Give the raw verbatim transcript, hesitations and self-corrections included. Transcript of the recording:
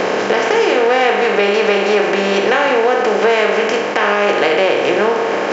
Last time you wear a bit baggy baggy a bit, now you want to wear a bit tight like that, you know.